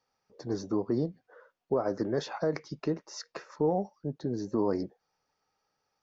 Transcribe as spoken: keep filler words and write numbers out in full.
Tnezduɣin weɛden acḥal n tikkelt seg Keffu n Tnezduɣin.